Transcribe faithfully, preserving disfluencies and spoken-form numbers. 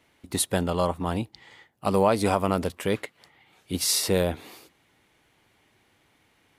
to spend a lot of money. Otherwise, you have another trick. It's uh,